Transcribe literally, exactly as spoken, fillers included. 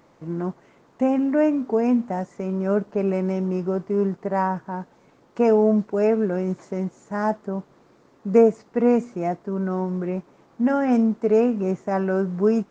No. Tenlo en cuenta, Señor, que el enemigo te ultraja, que un pueblo insensato desprecia tu nombre. No entregues a los buitres